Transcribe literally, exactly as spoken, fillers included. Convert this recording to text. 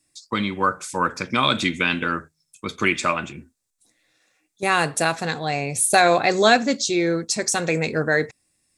when you worked for a technology vendor was pretty challenging. Yeah, definitely. So I love that you took something that you're very